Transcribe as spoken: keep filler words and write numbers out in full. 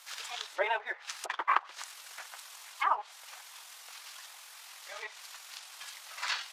Bring it over here. Ow.